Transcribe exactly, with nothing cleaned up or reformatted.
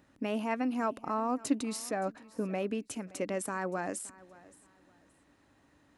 May heaven help all to do so who may be tempted as I was.